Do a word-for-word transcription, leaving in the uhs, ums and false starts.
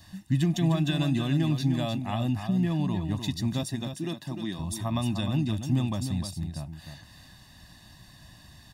위중증 환자는 열 명 증가한 구십일 명으로 역시 증가세가 뚜렷하고요. 사망자는 열두 명 발생했습니다.